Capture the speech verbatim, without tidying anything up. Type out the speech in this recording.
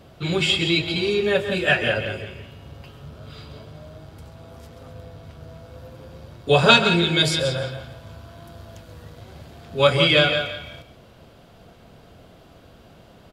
المشركين في أعيادهم. وهذه المسألة وهي